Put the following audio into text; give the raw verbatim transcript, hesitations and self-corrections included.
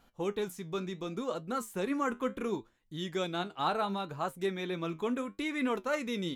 Hotel ಸಿಬ್ಬಂದಿ ಬಂದು ಅದ್ನ ಸರಿ ಮಾಡ್ಕೊಟ್ರು. ಈಗ ನಾನ್ ಆರಾಮಾಗ್ ಹಾಸ್ಗೆ ಮೇಲೆ ಮಲ್ಕೊಂಡು ಟಿವಿ ನೋಡ್ತಾ ಇದೀನಿ.